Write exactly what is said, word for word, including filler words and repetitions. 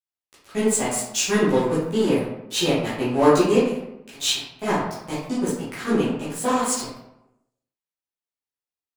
Princess trembled with fear. She had nothing more to give him, and she felt that he was becoming exhausted.